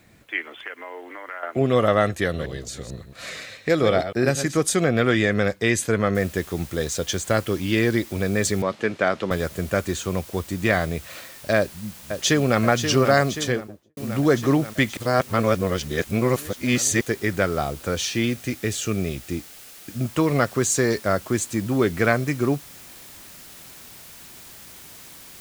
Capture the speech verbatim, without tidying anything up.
Sì, non siamo un'ora... Un'ora avanti a noi, insomma. E allora, la situazione nello Yemen è estremamente complessa. C'è stato ieri un ennesimo attentato, ma gli attentati sono quotidiani. Eh, c'è una maggioranza, c'è due gruppi tra e dall'altra, sciiti e sunniti. Intorno a, queste, a questi due grandi gruppi